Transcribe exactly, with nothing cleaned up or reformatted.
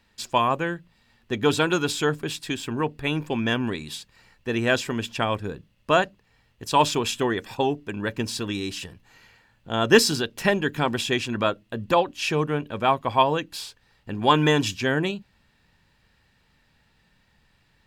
his father that goes under the surface to some real painful memories that he has from his childhood. But it's also a story of hope and reconciliation. Uh, this is a tender conversation about adult children of alcoholics and one man's journey.